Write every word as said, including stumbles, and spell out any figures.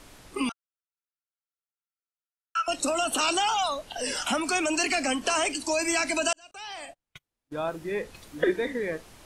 थोड़ा सालो, हम कोई मंदिर का घंटा है कि कोई भी आके बजा जाता है यार। ये ये देख रहे हैं